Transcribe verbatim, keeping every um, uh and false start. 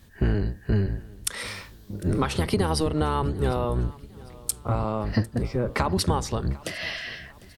Hmm, hmm. Máš nějaký názor na uh, uh, kávu s máslem?